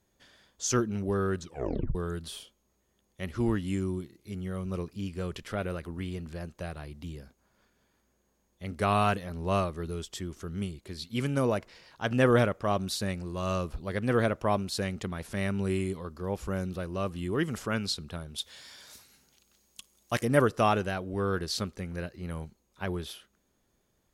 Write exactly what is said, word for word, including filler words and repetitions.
certain words are words, and who are you in your own little ego to try to like reinvent that idea? And God and love are those two for me. Because even though like I've never had a problem saying love, like I've never had a problem saying to my family or girlfriends, I love you, or even friends sometimes. Like I never thought of that word as something that, you know, I was